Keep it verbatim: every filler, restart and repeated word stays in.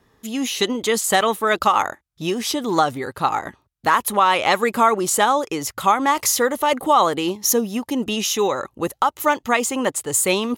You shouldn't just settle for a car. You should love your car. That's why every car we sell is CarMax certified quality, so you can be sure with upfront pricing that's the same